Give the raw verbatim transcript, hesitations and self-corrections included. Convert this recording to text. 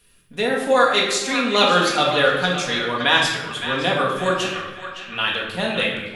Therefore, extreme lovers of their country or masters were never fortunate, neither can they be.